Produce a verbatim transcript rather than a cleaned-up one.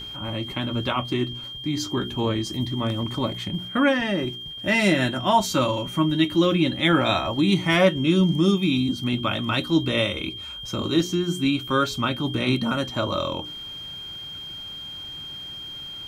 I kind of adopted these Squirt toys into my own collection. Hooray! And also, from the Nickelodeon era, we had new movies made by Michael Bay. So this is the first Michael Bay Donatello.